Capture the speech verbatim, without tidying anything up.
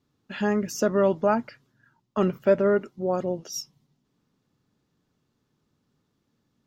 Hang several black, unfeathered wattles.